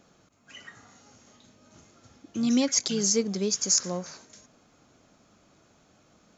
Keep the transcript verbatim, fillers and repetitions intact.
немецкий язык двести слов